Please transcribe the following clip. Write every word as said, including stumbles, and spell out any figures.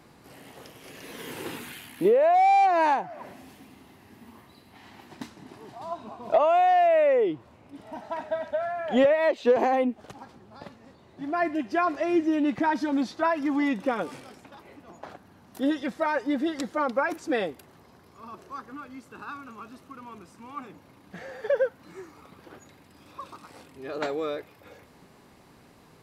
Yeah! Oi! Yeah, Shane! You made the jump easy and you crashed on the straight, you weird cunt. You hit your front, you've hit your front brakes, man. Oh fuck, I'm not used to having them, I just put them on this morning. Yeah, they work.